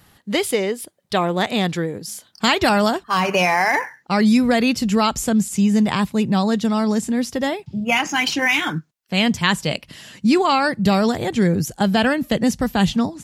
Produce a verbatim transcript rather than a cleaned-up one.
This is Darla Andrews. Hi, Darla. Hi there. Are you ready to drop some seasoned athlete knowledge on our listeners today? Yes, I sure am. Fantastic. You are Darla Andrews, a veteran fitness professional